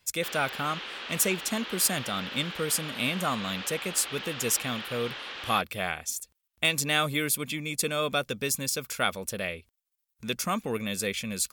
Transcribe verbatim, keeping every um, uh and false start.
skift dot com and save ten percent on in-person and online tickets with the discount code PODCAST. And now here's what you need to know about the business of travel today. The Trump Organization is